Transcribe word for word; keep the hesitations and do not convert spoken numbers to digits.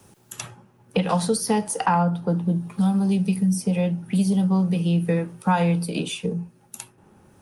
It also sets out what would normally be considered reasonable behavior prior to issue.